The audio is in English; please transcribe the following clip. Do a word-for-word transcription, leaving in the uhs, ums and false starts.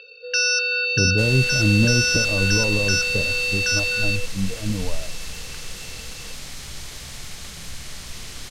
The date and nature of Rollo's death is not mentioned anywhere.